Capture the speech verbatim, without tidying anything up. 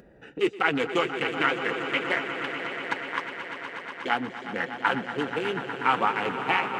Ich bange durchgeknallte Strecke. Ganz nett anzusehen, aber ein Herz